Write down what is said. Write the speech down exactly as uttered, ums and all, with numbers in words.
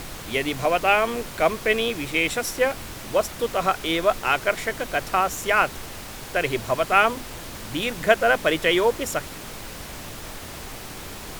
यदि भवतां कम्पेनीविशेषस्य वस्तुतः एव आकर्षककथा स्यात् तर्हि भवतां दीर्घतरपरिचयोऽपि सह्यः।